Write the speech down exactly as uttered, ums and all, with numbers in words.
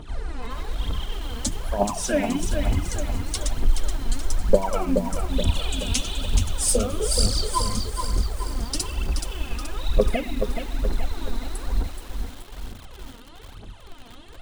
Français, service. Okay, okay, okay.